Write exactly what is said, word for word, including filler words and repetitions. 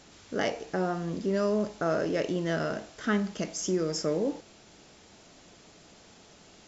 like um you know err you're in a time capsule also